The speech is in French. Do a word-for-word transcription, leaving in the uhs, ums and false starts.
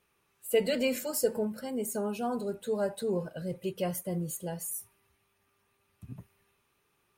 Ces deux défauts se comprennent et s'engendrent tour à tour, répliqua Stanislas.